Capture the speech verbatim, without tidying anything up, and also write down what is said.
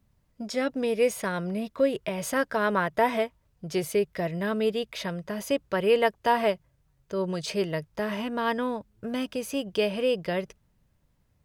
जब मेरे सामने कोई ऐसा काम आता है जिसे करना मेरी क्षमता से परे लगता है तो मुझे लगता है मानो मैं किसी गहरे गर्त